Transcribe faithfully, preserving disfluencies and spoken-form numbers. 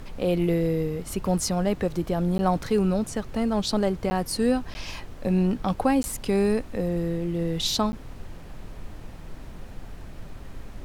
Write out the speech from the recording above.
Elle, euh, ces conditions-là peuvent déterminer l'entrée ou non de certains dans le champ de la littérature. Euh, en quoi est-ce que euh, le champ